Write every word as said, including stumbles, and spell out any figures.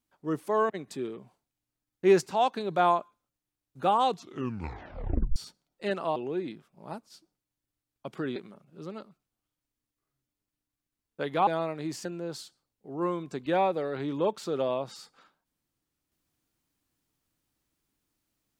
referring to? He is talking about God's in us. In us. Believe. Well, that's a pretty statement, isn't it? That God down and He's in this room together. He looks at us.